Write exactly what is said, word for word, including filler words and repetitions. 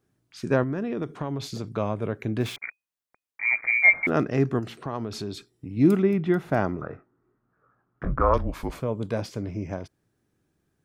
See, there are many of the promises of God that are conditional on Abram's promises. You lead your family, and God will fulfill the destiny he has.